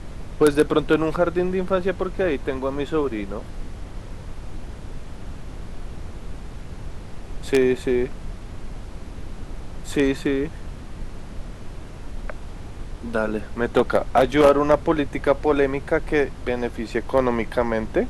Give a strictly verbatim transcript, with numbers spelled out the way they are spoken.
Pues de pronto en un jardín de infancia porque ahí tengo a mi sobrino. Sí, sí, sí, sí. Dale, me toca ayudar una política polémica que beneficie económicamente.